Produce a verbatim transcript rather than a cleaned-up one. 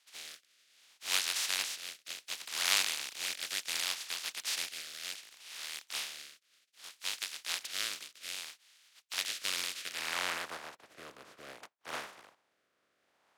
was a sense of, of, of grounding when everything else feels like it's sinking around you, right? Um, her focus at that time became, I just want to make sure that no one ever has to feel this way that I feel.